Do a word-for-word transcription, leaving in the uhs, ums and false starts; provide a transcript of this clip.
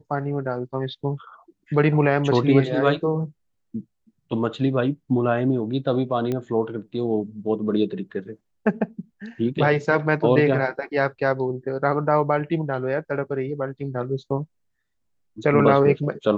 पानी में डालता हूँ इसको। बड़ी मुलायम छोटी मछली है मछली यार ये भाई, तो। तो मछली भाई मुलायम ही होगी तभी पानी में फ्लोट करती है वो बहुत बढ़िया तरीके से। ठीक है। भाई साहब मैं तो और देख क्या। रहा था कि आप क्या बोलते हो। डालो डालो, बाल्टी में डालो यार, तड़प रही है, बाल्टी में डालो इसको। चलो बस लाओ एक बस ब- चलो।